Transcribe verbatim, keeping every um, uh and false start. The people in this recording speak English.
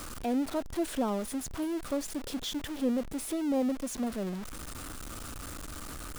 Anne dropped her flowers and sprang across the kitchen to him at the same moment as Marilla.